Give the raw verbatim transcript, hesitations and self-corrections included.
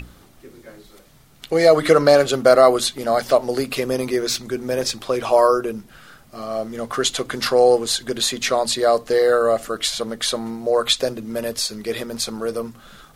give the guys a... Well, yeah, we could have managed them better. I was, you know, I thought Malik came in and gave us some good minutes and played hard, and um, you know, Chris took control. It was good to see Chauncey out there uh, for some some more extended minutes and get him in some rhythm.